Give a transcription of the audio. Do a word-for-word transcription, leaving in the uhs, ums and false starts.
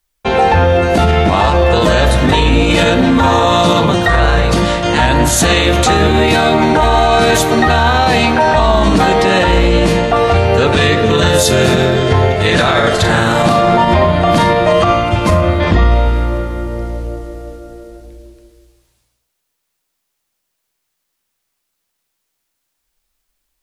Papa left me and Mama crying, and saved two young boys from dying on the day the big blizzard hit our town.